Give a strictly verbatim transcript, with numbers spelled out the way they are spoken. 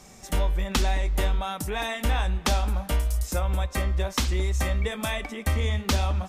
Moving like them are blind and dumb. So much injustice in the mighty kingdom.